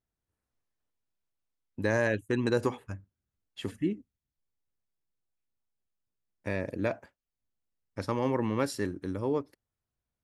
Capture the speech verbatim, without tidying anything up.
ده الفيلم ده تحفة. شفتيه؟ آه لا. عصام عمر ممثل اللي هو